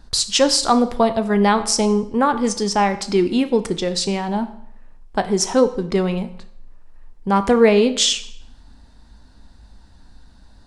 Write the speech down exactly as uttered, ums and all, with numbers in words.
just on the point of renouncing not his desire to do evil to Josiana, but his hope of doing it. Not the rage,